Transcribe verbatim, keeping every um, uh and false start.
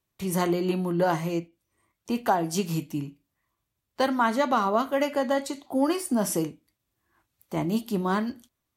मोठी झालेली मुलं आहेत, ती काळजी घेतील. तर माझ्या भावाकडे कदाचित कोणीच नसेल. त्यांनी किमान